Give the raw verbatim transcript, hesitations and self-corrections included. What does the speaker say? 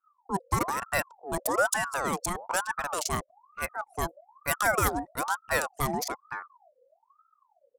उत्तर मथुरेच्या जवळच्या ब्रज प्रदेशात हे उत्सव एका गावात चालू शकतो.